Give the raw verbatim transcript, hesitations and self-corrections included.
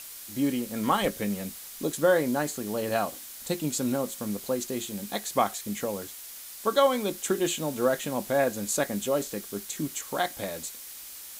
Beauty, in my opinion, looks very nicely laid out, taking some notes from the PlayStation and Xbox controllers, forgoing the traditional directional pads and second joystick for two trackpads.